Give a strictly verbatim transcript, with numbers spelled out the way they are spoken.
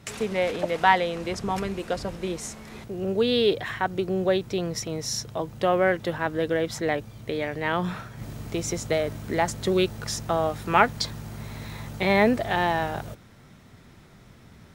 In the, in the valley in this moment because of this. We have been waiting since October to have the grapes like they are now. This is the last two weeks of March, and uh,